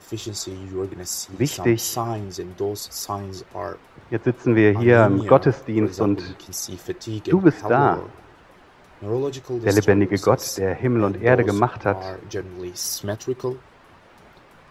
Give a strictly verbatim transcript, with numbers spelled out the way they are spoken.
efficiency, you're going to see some signs, and those signs are. Jetzt sitzen wir hier im Gottesdienst und du bist da. Der lebendige Gott, der Himmel und Erde gemacht hat.